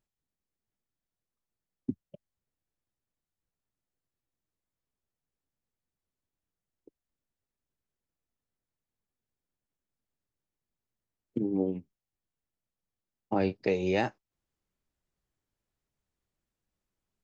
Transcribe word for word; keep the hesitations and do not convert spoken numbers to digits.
Ừ, hồi kỳ á.